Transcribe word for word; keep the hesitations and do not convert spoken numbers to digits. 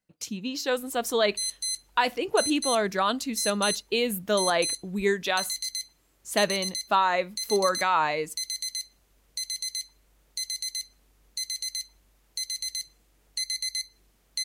T V shows and stuff. So like, I think what people are drawn to so much is the like, we're just seven, five, four guys.